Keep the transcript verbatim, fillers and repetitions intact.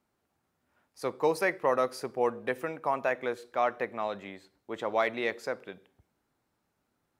So COSEC products support different contactless card technologies which are widely accepted.